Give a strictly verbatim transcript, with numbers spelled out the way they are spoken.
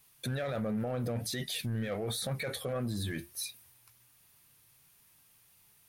Soutenir l'amendement identique numéro cent quatre-vingt-dix-huit.